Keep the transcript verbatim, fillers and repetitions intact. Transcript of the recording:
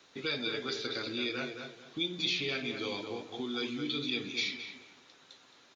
riprendere questa carriera quindici anni dopo con l'aiuto di amici.